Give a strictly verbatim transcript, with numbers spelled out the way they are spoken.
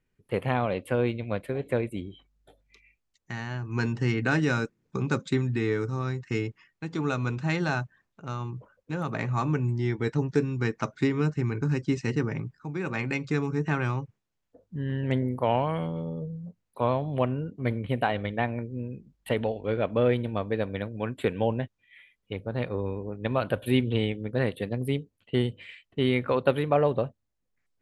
thể thao để chơi nhưng mà chưa biết chơi gì. À, mình thì đó giờ vẫn tập gym đều thôi. Thì nói chung là mình thấy là ờ, nếu mà bạn hỏi mình nhiều về thông tin về tập gym á, thì mình có thể chia sẻ cho bạn. Không biết là bạn đang chơi môn thể thao nào không? Ừm, mình có có muốn, mình hiện tại mình đang chạy bộ với cả bơi, nhưng mà bây giờ mình đang muốn chuyển môn đấy. Thì có thể, ừ, nếu mà tập gym thì mình có thể chuyển sang gym. Thì thì cậu tập gym bao lâu rồi?